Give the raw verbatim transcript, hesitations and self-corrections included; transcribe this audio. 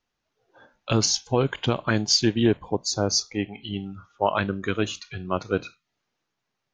Es folgte ein Zivilprozess gegen ihn vor einem Gericht in Madrid.